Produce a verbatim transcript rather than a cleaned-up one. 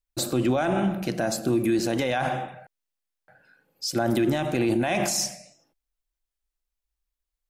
Persetujuan kita setujui saja ya. Selanjutnya pilih next.